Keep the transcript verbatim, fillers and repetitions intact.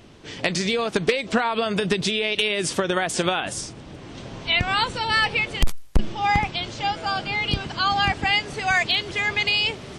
and to deal with the big problem that the G eight is for the rest of us. And we're also out here to support and show solidarity with all our friends who are in Germany